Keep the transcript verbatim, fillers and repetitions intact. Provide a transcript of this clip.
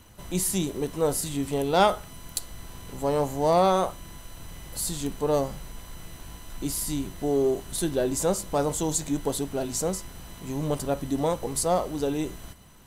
ici, maintenant, si je viens là, voyons voir si je prends ici pour ceux de la licence. Par exemple, ceux aussi qui veulent passer pour la licence, je vous montre rapidement. Comme ça, vous allez